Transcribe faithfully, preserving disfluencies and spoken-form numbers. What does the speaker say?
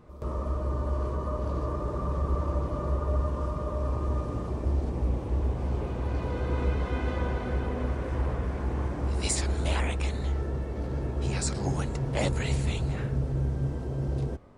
This American, he has ruined everything.